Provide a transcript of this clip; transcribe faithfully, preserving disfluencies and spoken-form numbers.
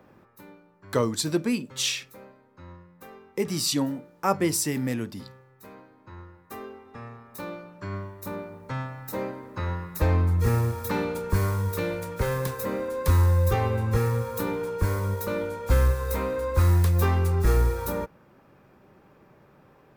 Go to the beach. Édition A B C Mélodie.